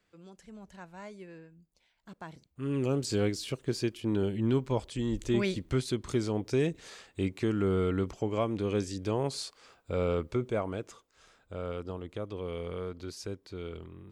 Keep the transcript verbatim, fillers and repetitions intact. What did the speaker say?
montrer mon travail euh, à Paris. Mmh, ouais, c'est sûr que c'est une, une opportunité oui. qui peut se présenter et que le, le programme de résidence euh, peut permettre euh, dans le cadre euh, de cette, euh,